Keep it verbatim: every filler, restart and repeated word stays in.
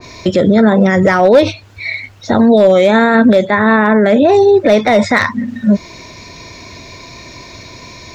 kiểu như là nhà giàu ấy, xong rồi người ta lấy lấy tài sản